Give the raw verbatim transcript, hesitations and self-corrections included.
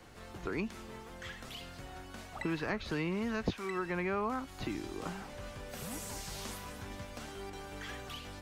three. Who's actually, that's who we're gonna go out to.